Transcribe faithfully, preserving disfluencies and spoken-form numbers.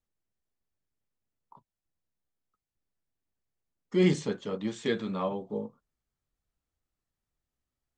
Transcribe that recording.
꽤 있었죠. 뉴스에도 나오고.